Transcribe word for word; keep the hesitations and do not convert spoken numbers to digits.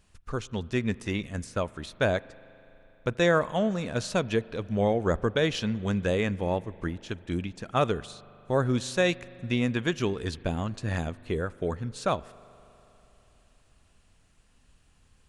personal dignity and self-respect, but they are only a subject of moral reprobation when they involve a breach of duty to others, for whose sake the individual is bound to have care for himself.